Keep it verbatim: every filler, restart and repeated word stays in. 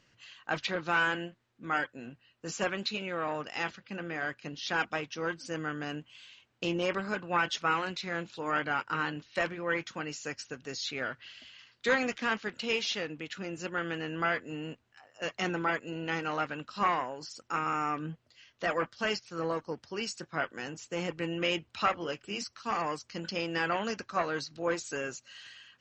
of Trayvon Martin, the seventeen-year-old African-American shot by George Zimmerman, a Neighborhood Watch volunteer in Florida, on February twenty-sixth of this year. During the confrontation between Zimmerman and Martin uh, and the Martin nine eleven calls um, that were placed to the local police departments, they had been made public. These calls contained not only the callers' voices,